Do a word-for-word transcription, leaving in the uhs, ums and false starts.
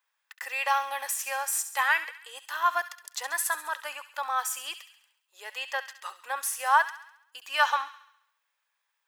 क्रीडाङ्गणस्य स्ट्याण्ड् एतावत् जनसम्मर्दयुक्तमासीत् यदि तत् भग्नं स्यात् इति अहं